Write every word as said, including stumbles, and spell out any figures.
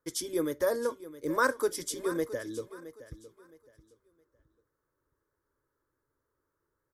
Cecilio Metello e Marco Cecilio Metello.